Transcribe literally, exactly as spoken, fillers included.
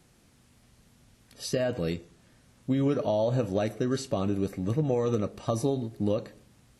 Sadly, we would all have likely responded with little more than a puzzled look